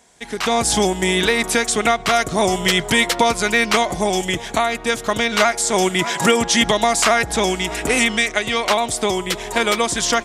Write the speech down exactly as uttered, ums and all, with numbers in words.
They could dance for me, latex when I back homie. Big buds and they not homie. High def coming like Sony. Real G by my side Tony. Aim it at your arms Tony. Hella lost his track.